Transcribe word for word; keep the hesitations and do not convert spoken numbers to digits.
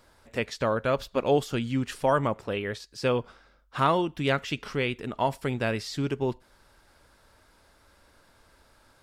tech startups, but also huge pharma players. So how do you actually create an offering that is suitable?